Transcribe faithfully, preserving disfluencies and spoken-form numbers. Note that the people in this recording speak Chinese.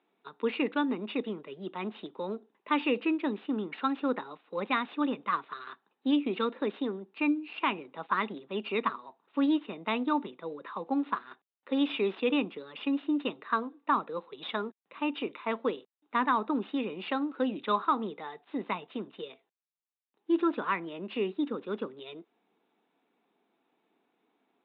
不是专门治病的一般气功，它是真正性命双修的佛家修炼大法，以宇宙特性真善忍的法理为指导，辅以简单优美的五套功法，可以使学练者身心健康，道德回升，开智开慧，达到洞悉人生和宇宙浩密的自在境界。一九九二年至一九九九年，